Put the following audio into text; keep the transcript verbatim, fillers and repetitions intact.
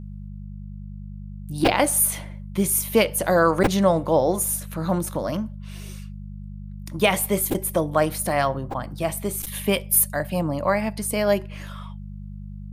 Yes, this fits our original goals for homeschooling. Yes, this fits the lifestyle we want. Yes, this fits our family. Or I have to say, like,